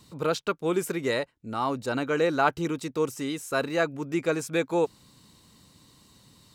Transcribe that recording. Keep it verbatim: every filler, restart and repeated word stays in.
ಭ್ರಷ್ಟ ಪೊಲೀಸ್ರಿಗೆ ನಾವ್ ಜನಗಳೇ ಲಾಠಿ ರುಚಿ ತೋರ್ಸಿ ಸರ್ಯಾಗ್ ಬುದ್ಧಿ ಕಲಿಸ್ಬೇಕು.